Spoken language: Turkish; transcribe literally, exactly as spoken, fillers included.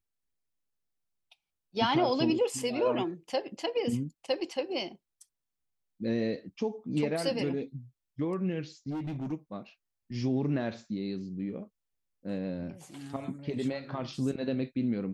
Yani Gitar olabilir, solosuyla aram. seviyorum. Tabii tabii Hı. tabii tabii. Ee, çok Çok yerel severim. böyle Journers diye bir grup var. Journers diye yazılıyor. Ee, tam Izlemem, kelime karşılığı ne demek bilmiyorum.